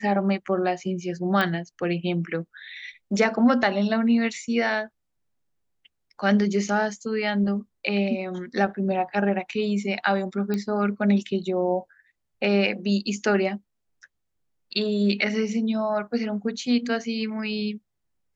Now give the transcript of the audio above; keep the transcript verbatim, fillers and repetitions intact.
interesarme por las ciencias humanas, por ejemplo. Ya como tal en la universidad, cuando yo estaba estudiando eh, la primera carrera que hice, había un profesor con el que yo eh, vi historia y ese señor pues era un cuchito así muy,